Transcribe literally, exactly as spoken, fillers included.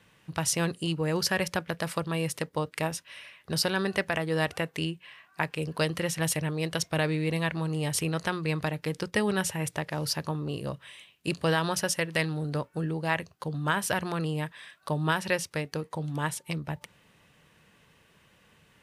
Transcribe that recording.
pasión y voy a usar esta plataforma y este podcast no solamente para ayudarte a ti a que encuentres las herramientas para vivir en armonía, sino también para que tú te unas a esta causa conmigo y podamos hacer del mundo un lugar con más armonía, con más respeto, con más empatía.